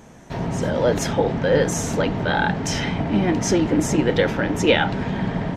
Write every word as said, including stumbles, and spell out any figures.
So let's hold this like that, and so you can see the difference. Yeah,